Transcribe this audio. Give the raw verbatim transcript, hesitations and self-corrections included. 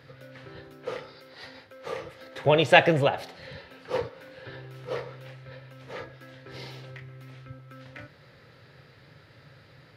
twenty seconds left.